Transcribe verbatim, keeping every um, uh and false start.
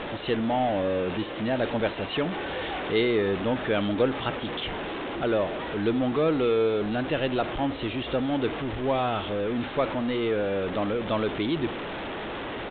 essentiellement euh, destiné à la conversation et euh, donc un mongol pratique. Alors, le mongol, euh, l'intérêt de l'apprendre, c'est justement de pouvoir, euh, une fois qu'on est euh, dans le, dans le pays, de